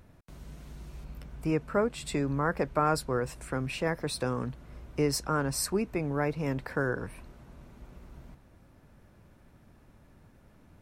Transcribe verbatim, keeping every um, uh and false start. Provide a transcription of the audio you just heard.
The approach to Market Bosworth from Shackerstone is on a sweeping right-hand curve.